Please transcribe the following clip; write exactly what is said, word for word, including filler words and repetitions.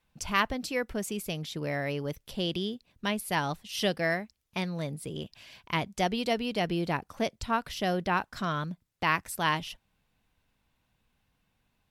Tap into your pussy sanctuary with Katie, myself, Sugar, and Lindsay at www.clittalkshow.com backslash